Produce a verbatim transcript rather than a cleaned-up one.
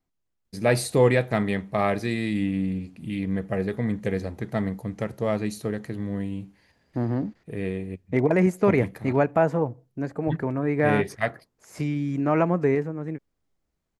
Es la historia también, parce, y, y me parece como interesante también contar toda esa historia que es muy Ujú. eh, Igual es historia, complicada. igual pasó. No es como que uno diga, Exacto. si no hablamos de eso, no significa.